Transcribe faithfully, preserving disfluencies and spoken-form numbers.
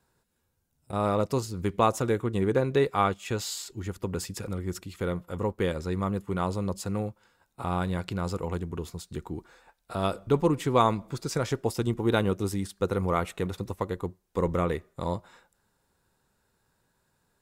Letos vypláceli rekordní dividendy a ČEZ už je v top desítce energetických firm v Evropě. Zajímá mě tvůj názor na cenu a nějaký názor ohledně budoucnosti. Děkuju. Doporučuji vám, pusťte si naše poslední povídání o trzích s Petrem Horáčkem, kde jsme to fakt jako probrali. No.